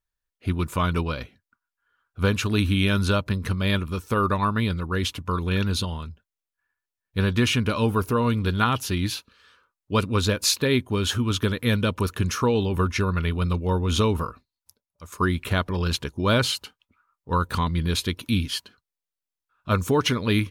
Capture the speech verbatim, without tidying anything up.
He would find a way. Eventually, he ends up in command of the Third Army, and the race to Berlin is on. In addition to overthrowing the Nazis, what was at stake was who was going to end up with control over Germany when the war was over, a free capitalistic West or a communistic East. Unfortunately,